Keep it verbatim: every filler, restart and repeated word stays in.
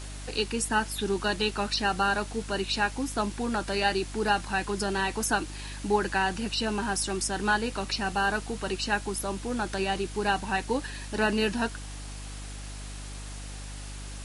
एकैसाथ शुरू गर्ने कक्षा बाह्रको परीक्षाको सम्पूर्ण तयारी पूरा भएको जनाएको छ। बोर्डका अध्यक्ष महाश्रम शर्माले कक्षा बाह्रको परीक्षाको सम्पूर्ण तयारी पूरा भएको र निर्धक